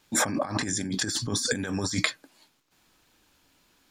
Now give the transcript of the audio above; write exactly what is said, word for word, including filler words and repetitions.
von Antisemitismus in der Musik.